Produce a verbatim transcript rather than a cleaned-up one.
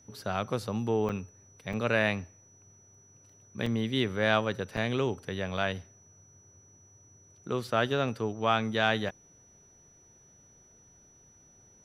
ลูกสาวก็สมบูรณ์แข็งแรงไม่มีวี่แววว่าจะแท้งลูกแต่อย่างไรลูกสาวจะต้องถูกวางยาอย่าง